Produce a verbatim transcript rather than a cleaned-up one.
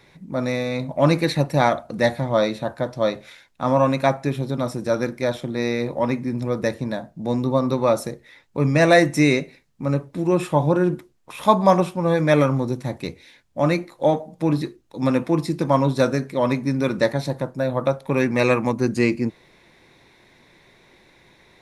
মানে অনেকের সাথে আ- দেখা হয়, সাক্ষাৎ হয়। আমার অনেক আত্মীয় স্বজন আছে যাদেরকে আসলে অনেক দিন ধরে দেখি না, বন্ধু বান্ধবও আছে। ওই মেলায় যে মানে পুরো শহরের সব মানুষ মনে হয় মেলার মধ্যে থাকে। অনেক অপরিচিত, মানে পরিচিত মানুষ যাদেরকে অনেক দিন ধরে দেখা সাক্ষাৎ নাই, হঠাৎ করে ওই মেলার মধ্যে যে